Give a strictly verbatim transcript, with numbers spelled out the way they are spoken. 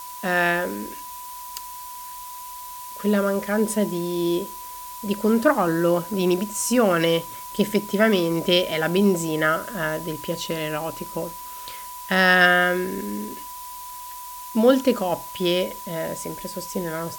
ehm, quella mancanza di, di controllo, di inibizione, che effettivamente è la benzina eh, del piacere erotico. Ehm, molte coppie, eh, sempre sostiene la,